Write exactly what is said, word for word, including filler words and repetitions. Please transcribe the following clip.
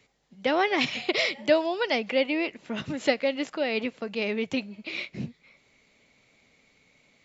That one I the moment I graduate from secondary school I already forget everything